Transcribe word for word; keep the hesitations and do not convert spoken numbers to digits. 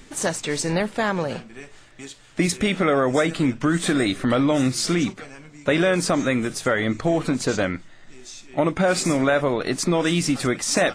ancestors in their family. These people are awaking brutally from a long sleep. They learn something that's very important to them. On a personal level, it's not easy to accept